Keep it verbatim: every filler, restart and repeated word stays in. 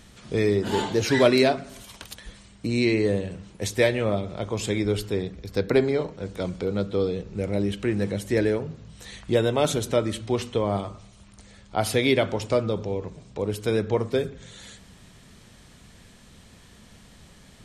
eh, de, de su valía, y eh, este año ha, ha conseguido este, este premio, el Campeonato de, de Rally Sprint de Castilla y León, y además está dispuesto a, a seguir apostando por, por este deporte